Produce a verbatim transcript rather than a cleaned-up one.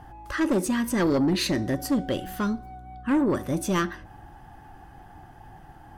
他的家在我们省的最北方，而我的家